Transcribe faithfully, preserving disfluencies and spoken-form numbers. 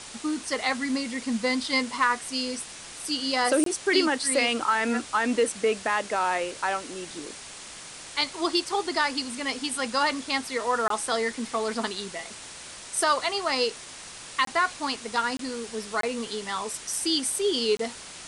booths at every major convention, PAX East, C E S. So he's pretty E three. Much saying, I'm I'm this big bad guy, I don't need you. And, well, he told the guy he was gonna, he's like, go ahead and cancel your order, I'll sell your controllers on eBay. So anyway, at that point, the guy who was writing the emails C C'd